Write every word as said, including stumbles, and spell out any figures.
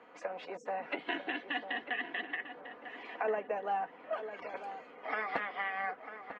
So she said. So she said. I like that laugh. I like that laugh.